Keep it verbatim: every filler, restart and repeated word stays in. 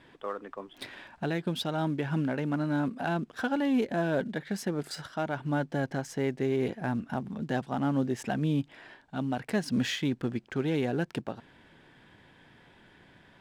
تورن کوم علیکم سلام بیا هم نړۍ مننه خغلی ډاکټر صاحب افتخار احمد تاسو د د افغانانو د اسلامي مرکز مشري په وکټوريا ایالت کې په